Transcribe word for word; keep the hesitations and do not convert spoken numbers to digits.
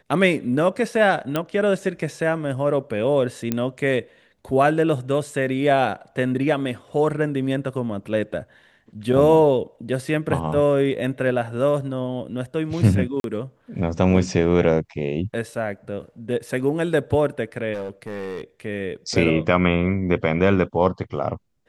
A mí, no que sea, no quiero decir que sea mejor o peor, sino que cuál de los dos sería, tendría mejor rendimiento como atleta. Mm, Yo, yo siempre ajá. estoy entre las dos, no, no estoy muy seguro. No está muy seguro, ok. Exacto. De- según el deporte, creo que, que, Sí, pero también depende del deporte, claro.